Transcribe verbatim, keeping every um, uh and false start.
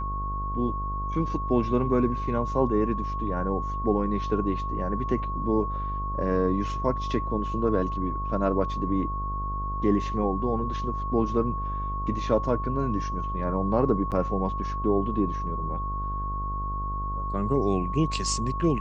Bu tüm futbolcuların böyle bir finansal değeri düştü. Yani o futbol oynayışları değişti. Yani bir tek bu e, Yusuf Akçiçek konusunda belki bir Fenerbahçe'de bir gelişme oldu. Onun dışında futbolcuların gidişatı hakkında ne düşünüyorsun? Yani onlar da bir performans düşüklüğü oldu diye düşünüyorum ben. Kanka oldu, kesinlikle oldu.